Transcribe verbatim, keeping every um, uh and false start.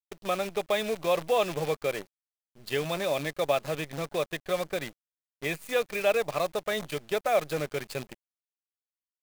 ମାନଙ୍କ ପାଇଁ ମୁଁ ଗର୍ବ ଅନୁଭବ କରେ, ଯେଉଁମାନେ ଅନେକ ବାଧାବିଘ୍ନକୁ ଅତିକ୍ରମ କରି ଏସୀୟ କ୍ରୀଡ଼ାରେ ଭାରତ ପାଇଁ ଯୋଗ୍ୟତା ଅର୍ଜନ କରିଛନ୍ତି।